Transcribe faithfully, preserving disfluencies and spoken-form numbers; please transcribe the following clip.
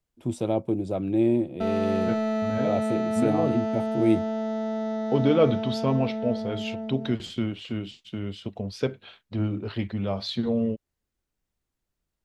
tout cela peut nous amener Mais, et mais, voilà, c'est c'est mais un- moi, une perte, oui. au-delà de tout ça, moi, je pense hein, surtout que ce, ce, ce, ce concept de régulation